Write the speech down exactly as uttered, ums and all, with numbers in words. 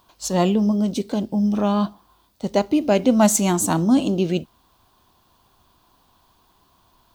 selalu mengerjakan umrah, tetapi pada masa yang sama individu